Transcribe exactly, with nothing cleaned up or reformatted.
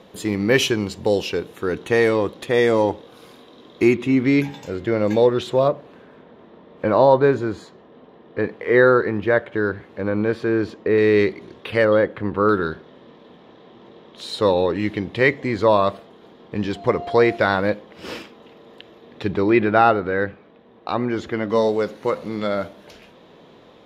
It's emissions bullshit for a Teo Teo A T V. I was doing a motor swap, and all it is is an air injector, and then this is a catalytic converter. So you can take these off and just put a plate on it to delete it out of there. I'm just gonna go with putting the